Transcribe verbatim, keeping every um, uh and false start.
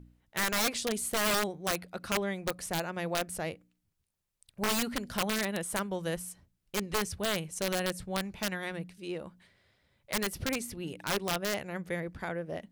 And I actually sell like a coloring book set on my website where you can color and assemble this in this way so that it's one panoramic view. And it's pretty sweet. I love it, and I'm very proud of it.